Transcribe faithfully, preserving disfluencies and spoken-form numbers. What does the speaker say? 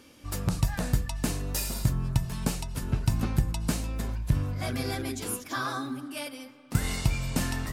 Let me, let me just come and get it.